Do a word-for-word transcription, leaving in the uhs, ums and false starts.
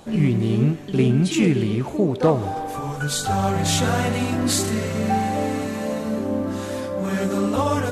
与您零距离互动。